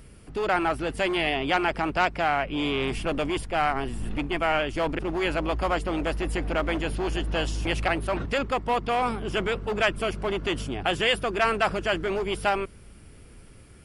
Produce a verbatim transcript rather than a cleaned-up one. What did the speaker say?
Która na zlecenie Jana Kantaka i środowiska Zbigniewa Ziobry próbuje zablokować tą inwestycję, która będzie służyć też mieszkańcom, tylko po to, żeby ugrać coś politycznie. A że jest to granda, chociażby mówi sam